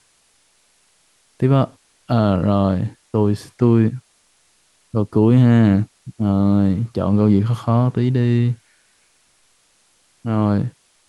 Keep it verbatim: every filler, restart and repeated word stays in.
Tiếp á. Ờ rồi, tôi tôi câu cuối ha. Rồi, chọn câu gì khó khó tí đi. Rồi,